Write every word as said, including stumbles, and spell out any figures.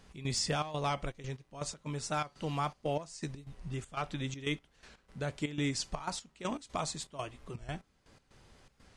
inicial lá para que a gente possa começar a tomar posse de, de fato e de direito daquele espaço, que é um espaço histórico, né?